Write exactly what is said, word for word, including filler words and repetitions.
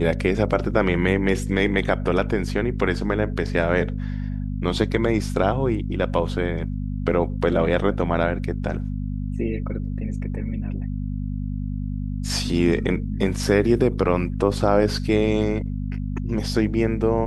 Mira que esa parte también me, me, me, me captó la atención y por eso me la empecé a ver. No sé qué me distrajo y, y la pausé, pero pues la voy a retomar a ver qué tal. Sí, de acuerdo, tienes que terminarla. Si en, en serie de pronto sabes que me estoy viendo.